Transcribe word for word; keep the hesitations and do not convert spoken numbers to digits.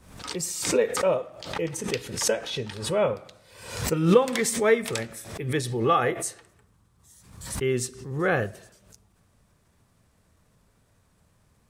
is split up into different sections as well. The longest wavelength in visible light is red.